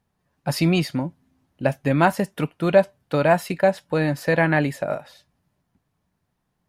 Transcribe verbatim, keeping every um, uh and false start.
Asimismo, las demás estructuras torácicas pueden ser analizadas.